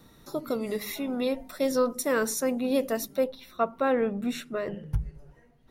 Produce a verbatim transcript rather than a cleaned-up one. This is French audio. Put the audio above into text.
Comme une fumée, présentait un singulier aspect qui frappa le bushman.